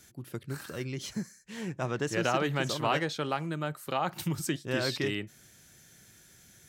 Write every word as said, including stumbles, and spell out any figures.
gut verknüpft eigentlich. Aber das ja, da habe ich meinen Schwager schon lange nicht mehr gefragt, muss ich ja, gestehen. Okay.